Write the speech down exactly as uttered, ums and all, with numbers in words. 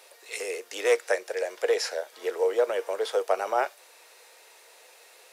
eh, directa entre la empresa y el gobierno y el Congreso de Panamá